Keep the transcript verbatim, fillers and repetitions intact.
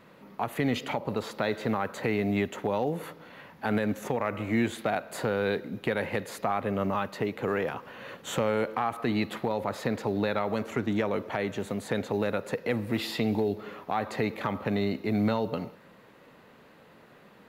I finished top of the state in I T in year twelve, and then thought I'd use that to get a head start in an I T career. So after year twelve, I sent a letter, I went through the yellow pages and sent a letter to every single I T company in Melbourne.